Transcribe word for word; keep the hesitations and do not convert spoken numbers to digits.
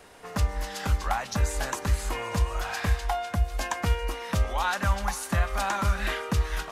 right just as before. Why don't we step out